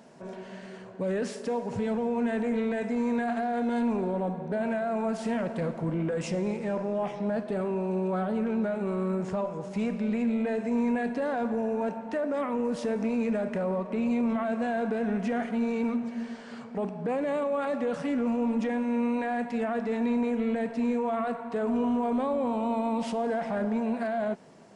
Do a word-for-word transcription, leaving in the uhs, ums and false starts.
ويستغفرون للذين آمنوا ربنا وسعت كل شيء رحمة وعلما فاغفر للذين تابوا واتبعوا سبيلك وقهم عذاب الجحيم ربنا وأدخلهم جنات عدن التي وعدتهم ومن صلح من آبائهم